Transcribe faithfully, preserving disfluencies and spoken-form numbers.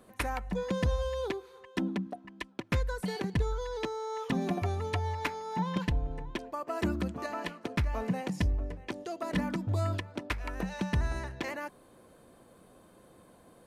Taboo. They gon' say they do. Baba no go die unless to bad arubo. And I